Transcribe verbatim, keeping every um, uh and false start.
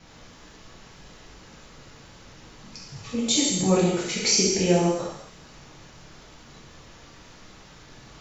включи сборник фиксипелок